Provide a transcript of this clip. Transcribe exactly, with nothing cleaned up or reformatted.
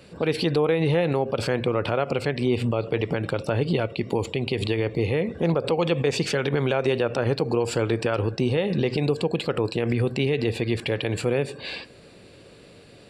और इसकी दो रेंज है, नौ परसेंट और अठारह परसेंट। ये इस बात पे डिपेंड करता है कि आपकी पोस्टिंग किस जगह पे है। इन भत्तों को जब बेसिक सैलरी में मिला दिया जाता है तो ग्रोथ सैलरी तैयार होती है, लेकिन दोस्तों कुछ कटौतियाँ भी होती है, जैसे कि स्टेट इंश्योरेंस,